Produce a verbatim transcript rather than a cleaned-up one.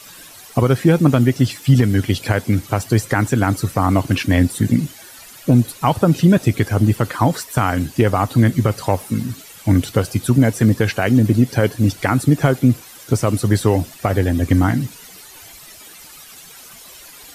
Aber dafür hat man dann wirklich viele Möglichkeiten, fast durchs ganze Land zu fahren, auch mit schnellen Zügen. Und auch beim Klimaticket haben die Verkaufszahlen die Erwartungen übertroffen. Und dass die Zugnetze mit der steigenden Beliebtheit nicht ganz mithalten, das haben sowieso beide Länder gemein.